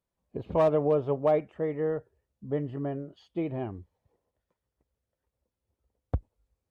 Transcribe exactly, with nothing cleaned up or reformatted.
His father was a white trader, Benjamin Stedham.